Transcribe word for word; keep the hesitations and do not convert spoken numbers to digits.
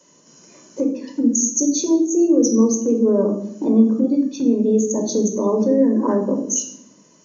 The constituency was mostly rural, and included communities such as Balder and Arbels.